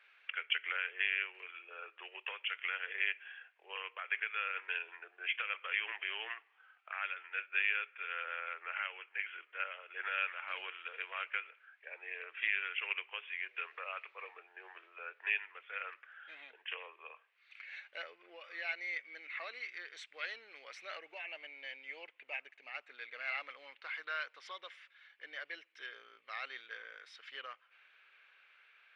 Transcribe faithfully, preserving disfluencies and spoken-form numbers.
كان شكلها ايه والضغوطات شكلها ايه، وبعد كده نشتغل بقى يوم بيوم على الناس ديت، نحاول نجذب ده لنا، نحاول وهكذا. يعني في شغل قاسي جدا بقى اعتبره من يوم الاثنين مساء ان شاء الله. يعني من حوالي اسبوعين واثناء رجوعنا من نيويورك بعد اجتماعات الجمعيه العامه للامم المتحده، تصادف اني قابلت معالي السفيره